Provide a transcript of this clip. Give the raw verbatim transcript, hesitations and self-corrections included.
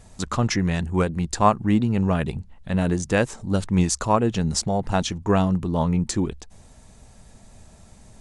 a countryman who had me taught reading and writing, and at his death left me his cottage and the small patch of ground belonging to it.